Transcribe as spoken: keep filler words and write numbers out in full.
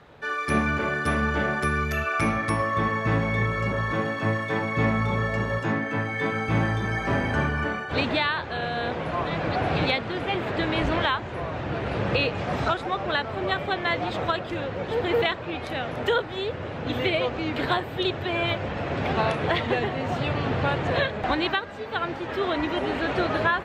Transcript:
Les gars, il euh, y a deux elfes de maison là. Et franchement, pour la première fois de ma vie, je crois que je préfère Creature. Dobby, il, il fait grave flipper. Grave, il a des yeux, mon pote. On est parti faire un petit tour au niveau des autographes.